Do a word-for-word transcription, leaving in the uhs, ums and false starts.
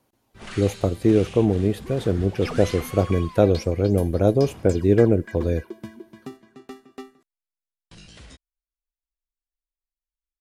Los partidos comunistas, en muchos casos fragmentados o renombrados, perdieron el poder.